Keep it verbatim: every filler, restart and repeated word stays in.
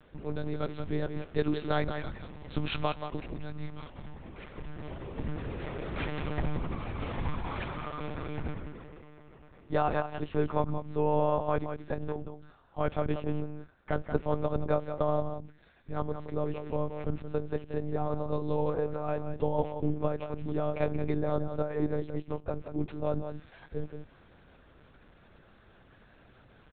Unaniwarna wyjawia, kieruje lajna jak cóż ma, kurwa nie ma. Ja, herzlich willkommen zur heutigen Sendung. Heute habe ich einen ganz besonderen Gast da. Wir haben uns, glaube ich, vor fünfzehn, sechzehn Jahren oder so in einem Dorf unweit von hier kennengelernt. Da erinnere ich mich noch ganz gut dran.